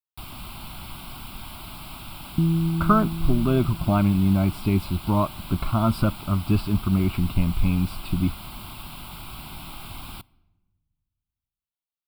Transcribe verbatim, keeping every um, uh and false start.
Current political climate in the United States has brought the concept of disinformation campaigns to the